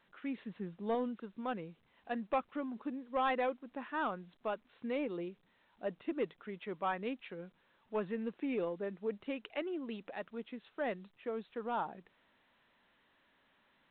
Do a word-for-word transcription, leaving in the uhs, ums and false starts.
Croesus' loans of money, and Buckram couldn't ride out with the hounds, but Snaily, a timid creature by nature, was in the field, and would take any leap at which his friend chose to ride.